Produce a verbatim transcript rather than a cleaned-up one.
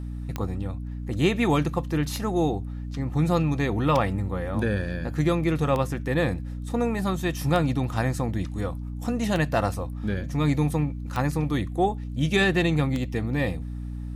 했거든요. 그러니까 예비 월드컵들을 치르고 지금 본선 무대에 올라와 있는 거예요. 네. 그러니까 그 경기를 돌아봤을 때는 손흥민 선수의 중앙 이동 가능성도 있고요. 컨디션에 따라서 네. 중앙 이동성 가능성도 있고 이겨야 되는 경기이기 때문에